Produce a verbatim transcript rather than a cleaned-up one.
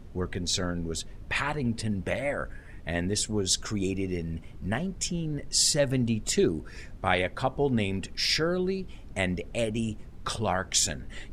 we're concerned was Paddington Bear. And this was created in nineteen seventy-two by a couple named Shirley and Eddie Clarkson.